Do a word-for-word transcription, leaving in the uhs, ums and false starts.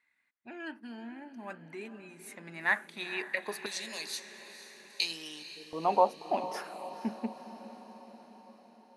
Uhum, uma delícia, menina. Aqui é cuscuz de noite. E eu não gosto muito.